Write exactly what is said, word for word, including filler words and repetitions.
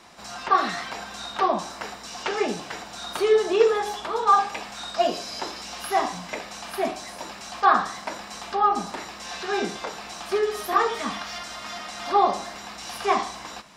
Five, four, three, two, knee lift, pull up. Eight, seven, six, five, four, three, two, side touch. Hold, step,